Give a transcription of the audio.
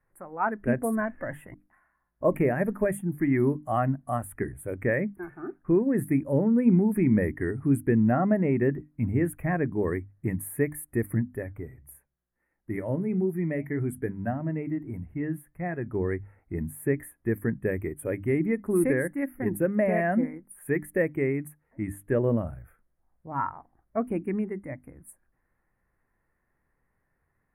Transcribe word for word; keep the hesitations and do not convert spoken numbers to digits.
It's a lot of people That's, not brushing. Okay, I have a question for you on Oscars, okay? Uh-huh. Who is the only movie maker who's been nominated in his category in six different decades? The only movie maker who's been nominated in his category in six different decades. So I gave you a clue six there. Different it's a man, decades. six decades. He's still alive. Wow. Okay, give me the decades.